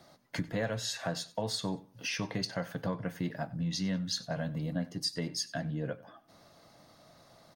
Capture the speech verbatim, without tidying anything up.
Couperus has also showcased her photography at museums around the United States and Europe.